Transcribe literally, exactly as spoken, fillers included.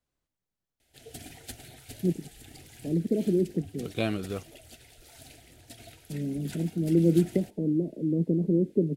على فكرة اخد اوسكار جامد ده. انا مش عارف المعلومة دي صح ولا لا، اللي هو كان اخد اوسكار بس